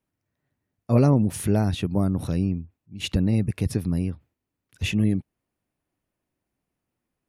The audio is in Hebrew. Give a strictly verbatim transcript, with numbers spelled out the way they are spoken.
העולם המופלא שבו אנו חיים משתנה בקצב מהיר. השינויים